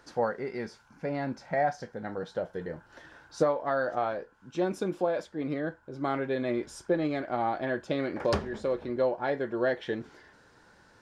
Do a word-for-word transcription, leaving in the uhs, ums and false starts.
for. It is fantastic, the number of stuff they do. So our uh, Jensen flat screen here is mounted in a spinning uh, entertainment enclosure, so it can go either direction.